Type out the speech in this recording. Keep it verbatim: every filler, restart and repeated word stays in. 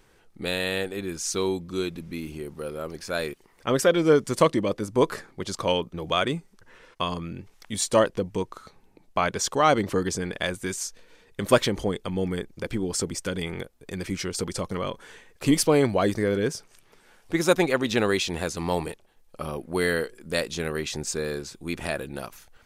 Man, it is so good to be here, brother. I'm excited. I'm excited to, to talk to you about this book, which is called Nobody. Um, you start the book by describing Ferguson as this inflection point, a moment that people will still be studying in the future, still be talking about. Can you explain why you think that is? Because I think every generation has a moment uh, where that generation says, we've had enough.